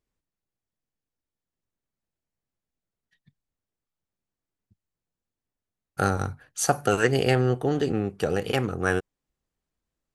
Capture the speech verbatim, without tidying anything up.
À, sắp tới thì em cũng định kiểu là em ở ngoài